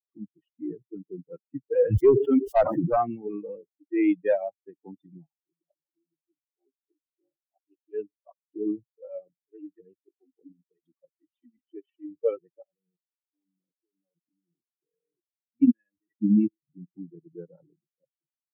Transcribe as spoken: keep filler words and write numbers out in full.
cum se știe, sunt împărțite. Eu sunt partizanul ideii de a se continua. Apreciez faptul că religia este componentă educației civice și fără de care bine definit din punct de vedere al educației.